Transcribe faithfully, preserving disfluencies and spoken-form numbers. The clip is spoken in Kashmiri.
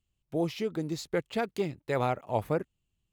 پوشہٕ گٔنٛدِس پٮ۪ٹھ چھا کینٛہہ تہٚوہار آفر؟